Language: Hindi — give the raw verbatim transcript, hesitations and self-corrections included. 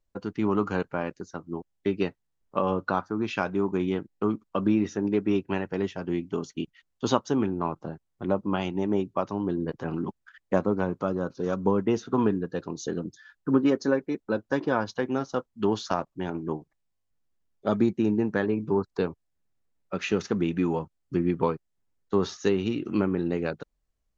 तो थी, वो लोग घर पे आए थे सब लोग, ठीक है। और काफियों की शादी हो गई है, तो अभी रिसेंटली अभी एक महीने पहले शादी हुई एक दोस्त की। तो सबसे मिलना होता है, मतलब महीने में एक बार तो हम मिल लेते हैं हम लोग। या तो घर पे आ जाते हैं या बर्थडे पे तो मिल लेते हैं कम से कम। तो मुझे अच्छा लगता है लगता है कि आज तक ना सब दोस्त साथ में हैं हम लोग। अभी तीन दिन पहले एक दोस्त है, अक्षय, उसका बेबी हुआ, बेबी बॉय। तो उससे ही मैं मिलने गया था।